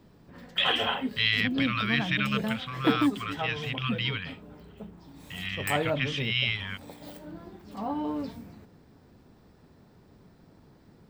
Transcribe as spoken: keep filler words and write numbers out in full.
Eh, pero a la vez era una persona, por así decirlo, libre. Eh, creo que sí.